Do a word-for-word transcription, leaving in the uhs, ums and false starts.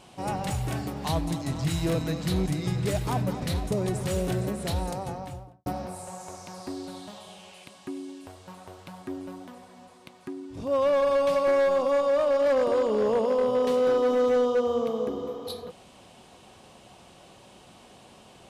আমি জীবন জুড়িয়ে আমনে তোই সরসা हो